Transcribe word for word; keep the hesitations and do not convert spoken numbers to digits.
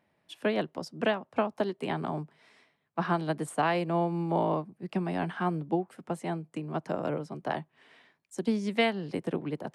för att hjälpa oss att prata lite grann om vad handlar design om och hur kan man göra en handbok för patientinnovatörer och sånt där. Så det är väldigt roligt att